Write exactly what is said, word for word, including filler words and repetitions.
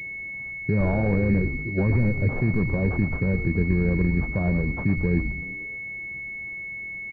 Yeah, all in. It wasn't a super pricey trip because we were able to just find a cheap way